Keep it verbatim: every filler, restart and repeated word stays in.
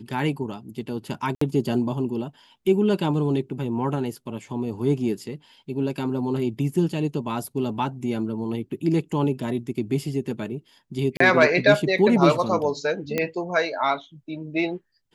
গাড়ি ঘোড়া, যেটা হচ্ছে আগের যে যানবাহনগুলা, এগুলাকে আমার মনে হয় একটু ভাই মডার্নাইজ করার সময় হয়ে গিয়েছে। এগুলাকে আমরা মনে হয় ডিজেল চালিত বাসগুলা বাদ দিয়ে আমরা মনে হয় একটু ইলেকট্রনিক গাড়ির দিকে বেশি যেতে পারি, যেহেতু হ্যাঁ এগুলো ভাই, একটু এটা বেশি আপনি একটা পরিবেশ ভালো কথা বান্ধব। বলছেন, যেহেতু ভাই আর দিন দিন